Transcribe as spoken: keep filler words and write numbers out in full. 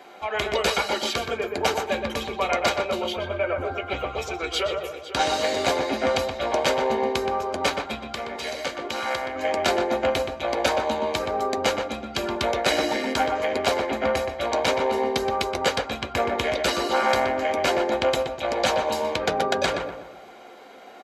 Harder it works, I'm shoving it worse than pushing, but I don't know what's shoving that I'm looking because the pussy's a jerk.